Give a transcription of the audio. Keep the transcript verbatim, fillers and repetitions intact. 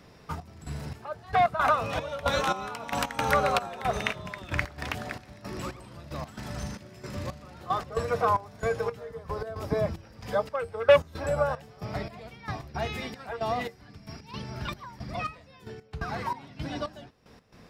やっぱり努力すればはいはいはい